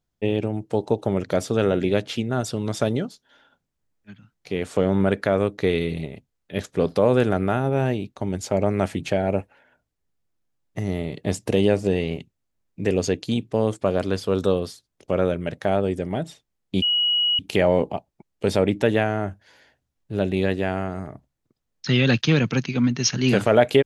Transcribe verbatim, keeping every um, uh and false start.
Era un poco como el caso de la Liga China hace unos años, Claro. que fue un mercado que explotó de la nada y comenzaron a fichar eh, estrellas de, de los equipos, pagarles sueldos fuera del mercado y demás. Y, y que ahora- pues ahorita ya la liga ya Se dio la quiebra prácticamente esa se liga. fue a la quiebra